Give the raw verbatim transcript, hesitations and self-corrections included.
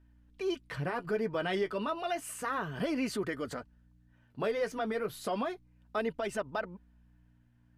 ती खराब गरी बनाइएकोमा मलाई साह्रै रिस उठेको छ। मैले यसमा मेरो समय अनि पैसा बर्बाद